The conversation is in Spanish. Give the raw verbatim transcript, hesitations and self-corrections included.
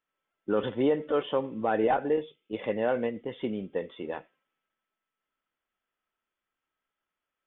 Los vientos son variables y generalmente sin intensidad.